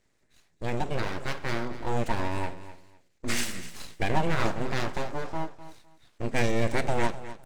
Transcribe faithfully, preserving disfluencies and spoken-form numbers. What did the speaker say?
Nhưng lúc nào phát ra ôi trời ơi, để lúc nào cũng cao chắc hết. Ok, thế thôi ạ.